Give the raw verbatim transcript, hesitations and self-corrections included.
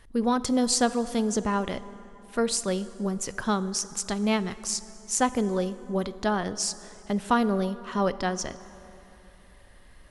We want to know several things about it. Firstly, whence it comes, its dynamics. Secondly, what it does. And finally, how it does it.